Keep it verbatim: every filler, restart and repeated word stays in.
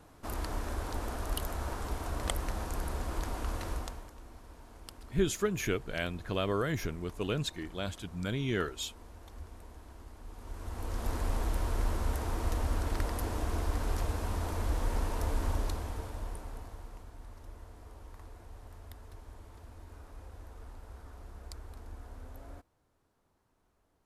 His friendship and collaboration with Velinsky lasted many years.